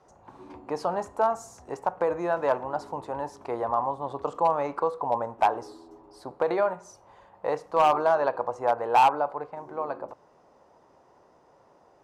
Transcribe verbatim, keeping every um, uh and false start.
que son estas, esta pérdida de algunas funciones que llamamos nosotros como médicos como mentales superiores. Esto habla de la capacidad del habla, por ejemplo, la capacidad